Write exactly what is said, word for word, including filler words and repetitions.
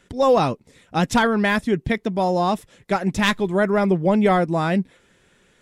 Blowout. Uh, Tyrann Mathieu had picked the ball off, gotten tackled right around the one-yard line.